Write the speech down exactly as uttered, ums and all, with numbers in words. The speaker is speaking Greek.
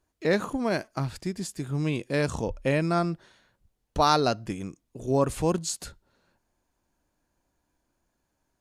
έχουμε αυτή τη στιγμή, έχω έναν Paladin Warforged